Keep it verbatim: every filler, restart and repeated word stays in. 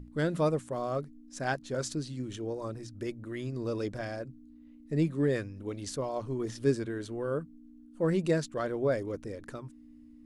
Grandfather Frog sat just as usual on his big green lily pad, and he grinned when he saw who his visitors were, for he guessed right away what they had come for.